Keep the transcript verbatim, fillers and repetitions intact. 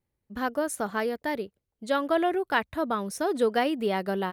ଭାଗ ସହାୟତାରେ ଜଙ୍ଗଲରୁ କାଠ ବାଉଁଶ ଯୋଗାଇ ଦିଆଗଲା ।